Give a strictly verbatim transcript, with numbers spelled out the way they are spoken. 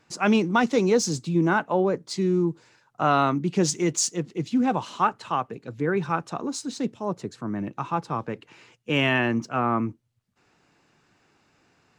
I mean, my thing is, is do you not owe it to, um, because it's, if, if you have a hot topic, a very hot topic, let's just say politics for a minute, a hot topic, and um,